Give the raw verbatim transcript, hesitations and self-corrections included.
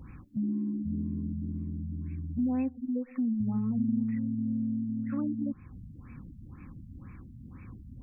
Make this one sweet.